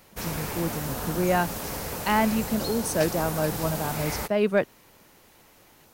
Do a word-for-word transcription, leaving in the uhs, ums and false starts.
recording a career. And you can also download one of our most favourite